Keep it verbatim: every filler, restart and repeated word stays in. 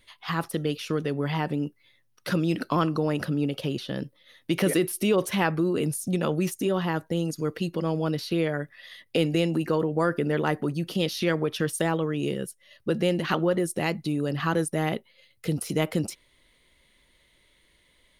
have to make sure that we're having commun- ongoing communication, because yeah. it's still taboo. And, you know, we still have things where people don't want to share. And then we go to work and they're like, well, you can't share what your salary is. But then how, what does that do? And how does that continue? That continue?